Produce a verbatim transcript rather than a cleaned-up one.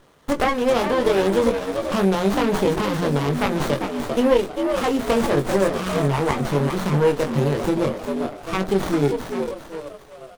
那当敏感度的人就是很难向前看，很难放手，因为他一分手之后他很难挽回。我就想过一个朋友，真的，他就是